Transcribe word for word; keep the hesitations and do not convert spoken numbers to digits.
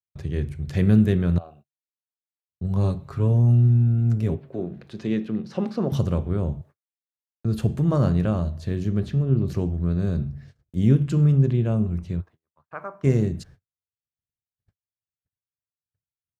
되게 좀 대면대면한 뭔가 그런 게 없고 저 되게 좀 서먹서먹하더라고요. 그래서 저뿐만 아니라 제 주변 친구들도 들어보면은 이웃 주민들이랑 그렇게 살갑게